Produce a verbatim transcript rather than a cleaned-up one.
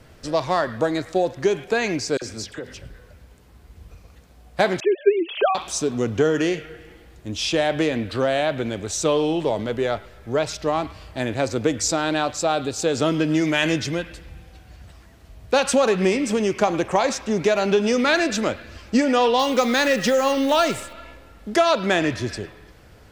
of the heart bringeth forth good things, says the Scripture. Haven't you seen shops that were dirty and shabby and drab and they were sold, or maybe a restaurant, and it has a big sign outside that says under new management? That's what it means when you come to Christ. You get under new management. You no longer manage your own life. God manages it.